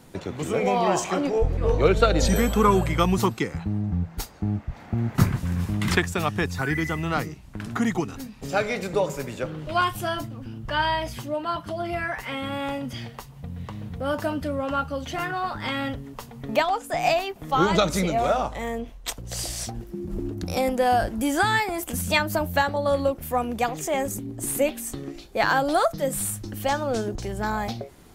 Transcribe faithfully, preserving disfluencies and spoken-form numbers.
무슨 공부를 시켰고? 열 살인데. 집에 돌아오기가 무섭게. 책상 앞에 자리를 잡는 아이. 그리고는 자기 주도 학습이죠. What's up, guys? Romakul here, and welcome to Romakul channel. And Galaxy A five. 영상 찍는 거야? And and the design is the Samsung family look from Galaxy S six. Yeah, I love this family look design.